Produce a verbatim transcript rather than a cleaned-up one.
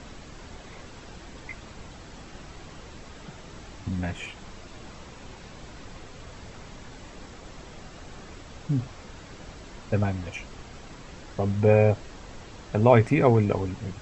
mesh. مم. تمام ماشي. طب الاي تي او ال او ال